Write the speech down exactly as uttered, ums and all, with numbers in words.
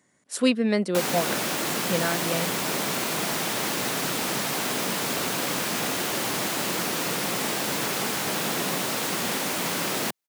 sweep him into a corner. Thénardier.